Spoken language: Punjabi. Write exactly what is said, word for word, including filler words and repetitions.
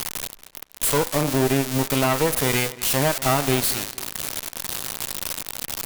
ਸੋ ਅੰਗੂਰੀ ਮੁਕਲਾਵੇ ਫੇਰੇ ਸ਼ਹਿਰ ਆ ਗਈ ਸੀ।